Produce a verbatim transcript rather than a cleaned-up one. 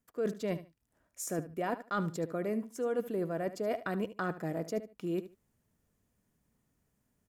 करचें. सद्याक आमचेकडेन चड फ्लेवराचे आनी आकाराचे केक